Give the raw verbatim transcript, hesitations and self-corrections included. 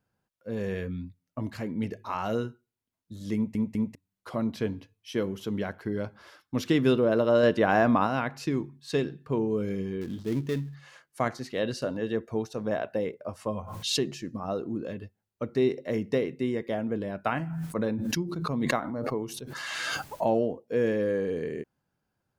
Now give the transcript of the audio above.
øh, omkring mit eget LinkedIn content show, som jeg kører. Måske ved du allerede, at jeg er meget aktiv selv på øh, LinkedIn. Faktisk er det sådan, at jeg poster hver dag og får sindssygt meget ud af det. Og det er i dag det, jeg gerne vil lære dig, hvordan du kan komme i gang med at poste. Og øh,